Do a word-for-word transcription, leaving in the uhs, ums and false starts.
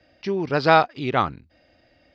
چوٗ Raza Iran